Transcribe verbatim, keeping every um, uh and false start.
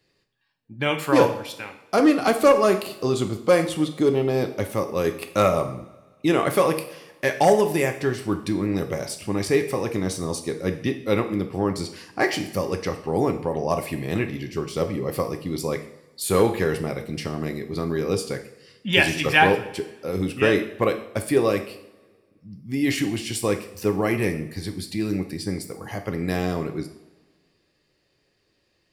Note for yeah. Oliver Stone. I mean, I felt like Elizabeth Banks was good in it. I felt like, um, you know, I felt like all of the actors were doing their best. When I say it felt like an S N L skit, I did. I don't mean the performances. I actually felt like Josh Brolin brought a lot of humanity to George W. I felt like he was like so charismatic and charming. It was unrealistic. Yes, exactly. Brolin, uh, who's great. Yeah. But I, I feel like the issue was just like the writing, because it was dealing with these things that were happening now, and it was